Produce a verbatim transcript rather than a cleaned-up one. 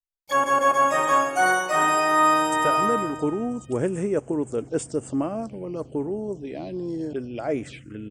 استعمال القروض، وهل هي قروض الاستثمار ولا قروض يعني للعيش؟